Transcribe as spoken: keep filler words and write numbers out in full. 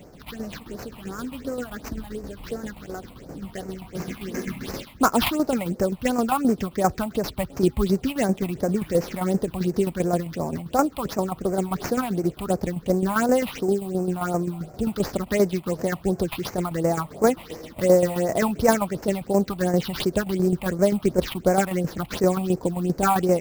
Questo ambito razionalizzazione parlato in termini positivi? Ma assolutamente, è un piano d'ambito che ha tanti aspetti positivi e anche ricadute estremamente positive per la regione. Intanto c'è una programmazione addirittura trentennale su un um, punto strategico che è appunto il sistema delle acque, eh, è un piano che tiene conto della necessità degli interventi per superare le infrazioni comunitarie